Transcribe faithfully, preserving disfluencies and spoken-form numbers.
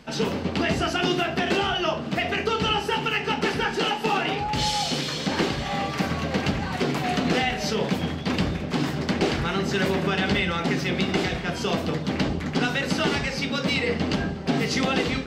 Questa saluta per Lollo e per tutta la stampa del contestaccio da fuori. Terzo, ma non se ne può fare a meno, anche se mi indica il cazzotto, la persona che si può dire che ci vuole più